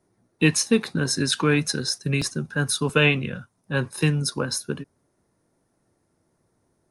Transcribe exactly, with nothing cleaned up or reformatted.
Its thickness is greatest in eastern Pennsylvania and thins westward.